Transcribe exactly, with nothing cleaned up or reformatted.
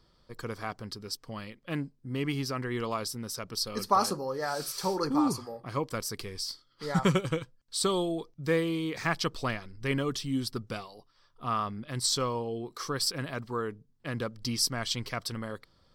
that could have happened to this point. And maybe he's underutilized in this episode. It's possible. Yeah, it's totally possible. Ooh, I hope that's the case. Yeah. So they hatch a plan. They know to use the bell. Um, and so Chris and Edward end up de-smashing Captain America.